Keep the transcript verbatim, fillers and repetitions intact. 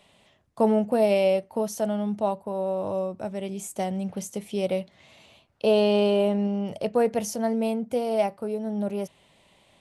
Comunque costano non poco avere gli stand in queste fiere. Ehm, e poi personalmente, ecco, io non non ries